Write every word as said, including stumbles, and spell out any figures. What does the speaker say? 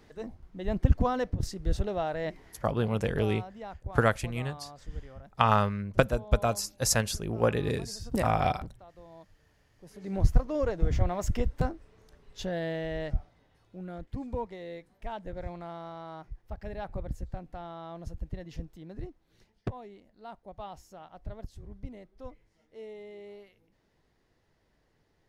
mediante il quale è possibile sollevare. It's probably one of the early production units, um, but that but that's essentially what it is. Uh, questo dimostratore dove c'è una vaschetta, c'è un tubo che cade per una fa cadere acqua per settanta una settantina di centimetri, poi l'acqua passa attraverso un rubinetto e